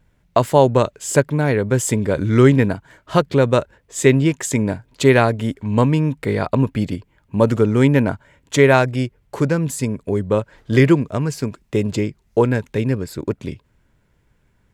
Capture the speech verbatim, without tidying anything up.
ꯑꯐꯥꯎꯕ ꯁꯛꯅꯥꯏꯔꯕꯁꯤꯡꯒ ꯂꯣꯏꯅꯅ ꯍꯛꯂꯕ ꯁꯦꯟꯌꯦꯛꯁꯤꯡꯅ ꯆꯦꯔꯥꯒꯤ ꯃꯃꯤꯡ ꯀꯌꯥ ꯑꯃ ꯄꯤꯔꯤ, ꯃꯗꯨꯒ ꯂꯣꯏꯅꯅ ꯆꯦꯔꯥꯒꯤ ꯈꯨꯗꯝꯁꯤꯡ ꯑꯣꯏꯕ ꯂꯤꯔꯨꯡ ꯑꯃꯁꯨꯡ ꯇꯦꯟꯖꯩ ꯑꯣꯟꯅ ꯇꯩꯅꯕꯁꯨ ꯎꯠꯂꯤ꯫